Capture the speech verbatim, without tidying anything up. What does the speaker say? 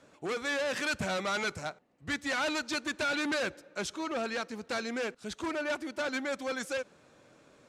وهذه اخرتها معناتها بيتي على جدي تعليمات. شكون اللي يعطي في التعليمات؟ شكون اللي يعطي في التعليمات واللي